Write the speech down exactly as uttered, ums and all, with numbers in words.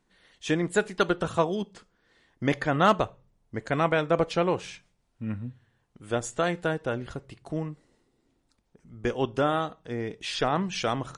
שנמצאת איתה בתחרות, מקנה בה, מקנה בילדה בת שלוש, mm-hmm. ועשתה איתה את תהליך התיקון, בעודה אה, שם, שם